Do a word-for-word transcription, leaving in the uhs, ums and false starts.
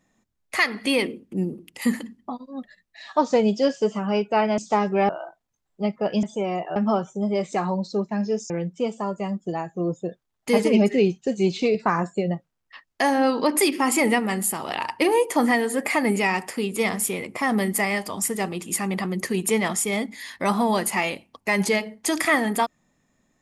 看店，嗯，哦哦，所以你就时常会在那 Instagram 那个一些呃或者是那些小红书上，就是有人介绍这样子啦，是不是？还是你会自对对对。己自己去发现呢？呃，我自己发现好像蛮少的啦，因为通常都是看人家推荐了先，看他们在那种社交媒体上面他们推荐了先，然后我才感觉就看人照。